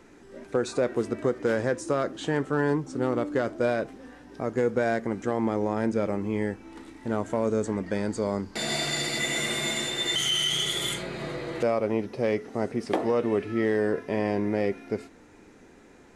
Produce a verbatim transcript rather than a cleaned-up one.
First step was to put the headstock chamfer in, so now that I've got that, I'll go back and I've drawn my lines out on here, and I'll follow those on the bandsaw. Out, I need to take my piece of bloodwood here and make the